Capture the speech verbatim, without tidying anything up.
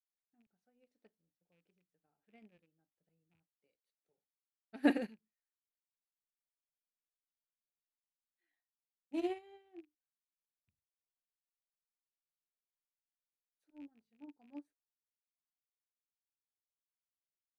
なんかそういう人たちにすごい技術がフレンドリーになったらいいなってちょっと。ええ。そうなんですよ。なんかもうす